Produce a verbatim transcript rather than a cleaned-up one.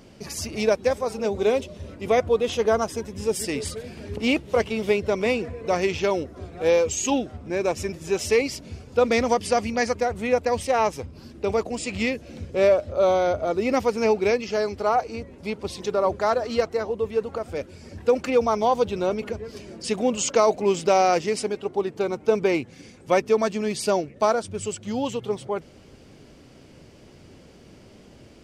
Ir até a Fazenda Rio Grande e vai poder chegar na cento e dezesseis. E para quem vem também da região é, sul, né, da cento e dezesseis, também não vai precisar vir mais até, vir até o Ceasa. Então vai conseguir é, é, ali na Fazenda Rio Grande já entrar e vir para o sentido Araucária e ir até a rodovia do Café. Então cria uma nova dinâmica. Segundo os cálculos da Agência Metropolitana também vai ter uma diminuição para as pessoas que usam o transporte